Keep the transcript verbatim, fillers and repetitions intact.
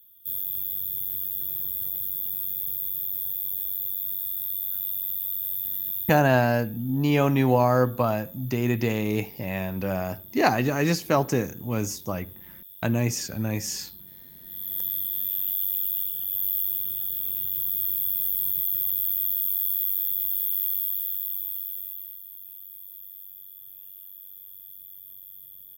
Kind of neo-noir, but day-to-day. And uh, yeah, I, I just felt it was like a nice, a nice...